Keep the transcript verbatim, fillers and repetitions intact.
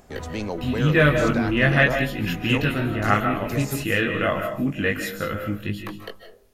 die Lieder wurden mehrheitlich in späteren Jahren offiziell oder auf Bootlegs veröffentlicht.